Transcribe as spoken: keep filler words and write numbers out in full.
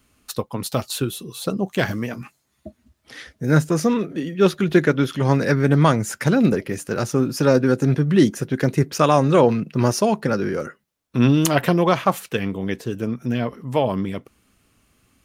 Stockholms stadshus och sen åker jag hem igen. Det är nästan som, jag skulle tycka att du skulle ha en evenemangskalender, Christer. Alltså sådär, du vet, en publik så att du kan tipsa alla andra om de här sakerna du gör. Mm, jag kan nog ha haft det en gång i tiden när jag var med